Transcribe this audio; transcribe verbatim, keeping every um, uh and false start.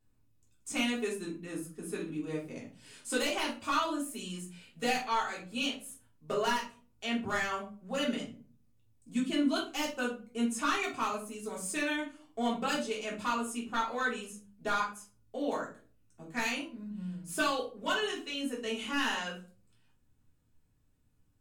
TANF is, the, is considered to be welfare. So they have policies that are against black and brown women. You can look at the entire policies on Center on Budget and Policy Priorities dot org. Okay? Mm-hmm. So one of the things that they have